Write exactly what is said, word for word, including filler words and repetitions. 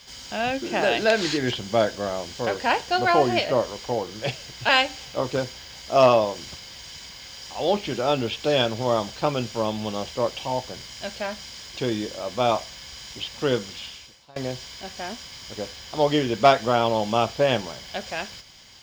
Okay. Let, let me give you some background first. Okay, go right ahead. Before you start recording me. All right. Okay. Um, I want you to understand where I'm coming from when I start talking. Okay. To you about this cribs hanging. Okay. Okay. I'm gonna give you the background on my family. Okay.